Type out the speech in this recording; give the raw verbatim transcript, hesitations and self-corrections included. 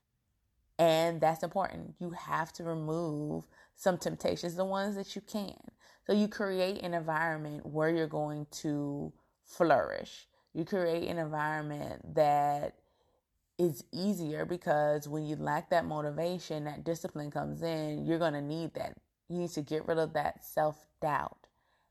And that's important. You have to remove some temptations, the ones that you can. So you create an environment where you're going to flourish. You create an environment that is easier, because when you lack that motivation, that discipline comes in, you're going to need that. You need to get rid of that self-doubt.